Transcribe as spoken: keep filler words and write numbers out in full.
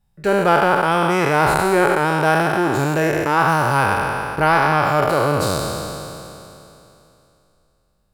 ब्रिटेनबाट आउने राष्ट्रिय आम्दानीको झन्डै आधा भाग प्रागमा खर्च हुन्छ।